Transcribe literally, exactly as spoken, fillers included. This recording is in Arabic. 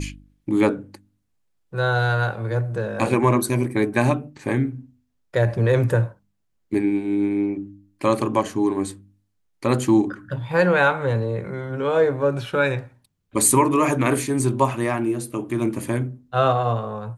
بجد. لا لا لا بجد. اخر مره مسافر كانت دهب، فاهم؟ كانت من امتى؟ من تلات اربع شهور مثلا، ثلاث شهور. طب حلو يا عم، يعني من قريب برضه شوية. بس برضه الواحد ما عرفش ينزل بحر يعني يا اسطى وكده، انت فاهم. اه اه اه.